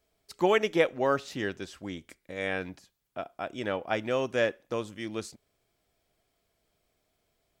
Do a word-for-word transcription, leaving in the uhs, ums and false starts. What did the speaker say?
It's going to get worse here this week. And, uh, you know, I know that those of you listening